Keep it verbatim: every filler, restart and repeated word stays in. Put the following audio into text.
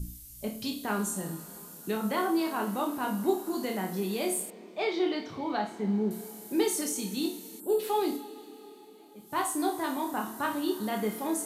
et Pete Townshend. Leur dernier album parle beaucoup de la vieillesse et je le trouve assez mou. Mais ceci dit, ils font une... et passent notamment par Paris, La Défense